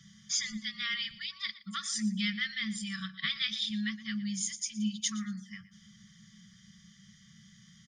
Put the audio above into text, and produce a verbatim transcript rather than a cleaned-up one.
Sentnariwin d aṣeggad amaziɣ ala kemm a tawizet i d-yeččuren tiṭ.